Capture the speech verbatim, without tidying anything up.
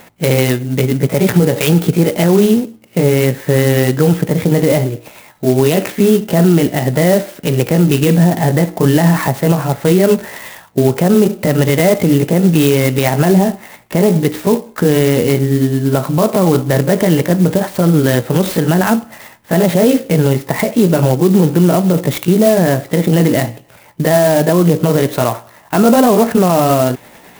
بتاريخ مدافعين كتير قوي في جم في تاريخ النادي الاهلي، ويكفي كم الاهداف اللي كان بيجيبها، اهداف كلها حاسمه حرفيا، وكم التمريرات اللي كان بي بيعملها كانت بتفك اللخبطه والدربكه اللي كانت بتحصل في نص الملعب. فانا شايف انه يستحق يبقى موجود من ضمن افضل تشكيله في تاريخ النادي الاهلي. ده ده وجهه نظري بصراحه. اما بقى لو رحنا